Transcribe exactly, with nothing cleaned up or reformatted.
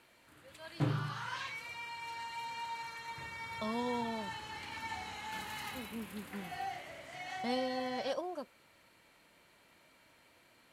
おお。えー、え、音楽